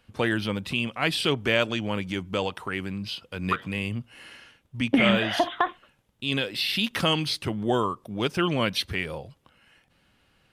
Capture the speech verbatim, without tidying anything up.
players on the team. I so badly want to give Bella Cravens a nickname because, you know, she comes to work with her lunch pail